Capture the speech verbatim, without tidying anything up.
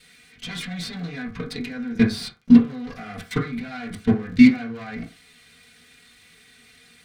Just recently, I put together this little uh, free guide for D I Y